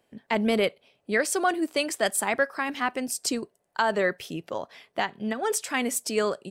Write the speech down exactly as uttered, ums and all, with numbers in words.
Admit it, you're someone who thinks that cybercrime happens to other people, that no one's trying to steal